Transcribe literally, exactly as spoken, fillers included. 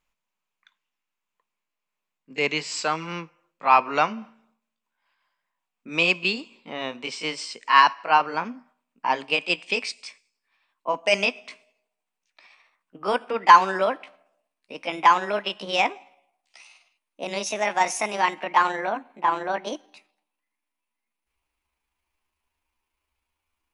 There is some problem. Maybe uh, this is app problem. I'll get it fixed. Open it. Go to download. You can download it here. In whichever version you want to download, download it.